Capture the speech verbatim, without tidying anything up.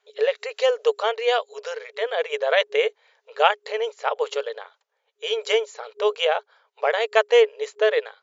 Electrical ᱫᱳᱠᱟᱱ ᱨᱮᱭᱟᱜ ᱩᱫᱷᱟᱹᱨ return ᱟᱹᱨᱤ ᱫᱟᱨᱟᱭᱛᱮ ᱜᱟᱨᱰ ᱴᱷᱮᱱᱤᱧ ᱥᱟᱵ ᱦᱚᱪᱚ ᱞᱮᱱᱟ ᱾ ᱤᱧ ᱡᱮᱧ ᱥᱟᱱᱛᱚ ᱜᱮᱭᱟ ᱵᱟᱰᱟᱭ ᱠᱟᱛᱮ ᱱᱤᱥᱛᱟᱹᱨ ᱮᱱᱟ ᱾